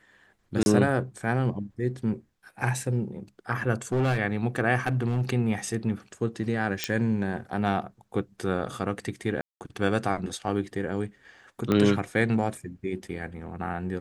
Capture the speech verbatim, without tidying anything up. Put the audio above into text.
بس امم. انا فعلا قضيت م- احسن احلى طفوله. يعني ممكن اي حد ممكن يحسدني في طفولتي دي، علشان انا كنت خرجت كتير، كنت ببات عند اصحابي كتير قوي. كنتش امم. حرفيا بقعد في البيت يعني وانا عندي